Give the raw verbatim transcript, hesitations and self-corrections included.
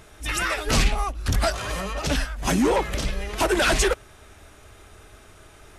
അയ്യോ അത് ഞാൻ